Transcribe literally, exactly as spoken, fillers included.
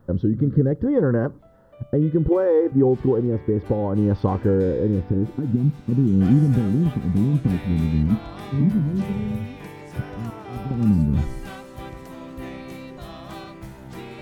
So you can connect to the internet, and you can play the old school N E S baseball, N E S soccer, N E S tennis against everyone, even the balloon fight, balloon fight games. You can play I don't remember.